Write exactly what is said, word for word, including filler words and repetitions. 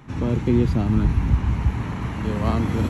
park है ये सामने, ये वहाँ पे